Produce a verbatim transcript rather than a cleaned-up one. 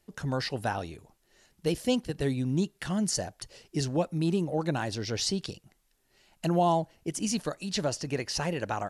commercial value. They think that their unique concept is what meeting organizers are seeking. And while it's easy for each of us to get excited about our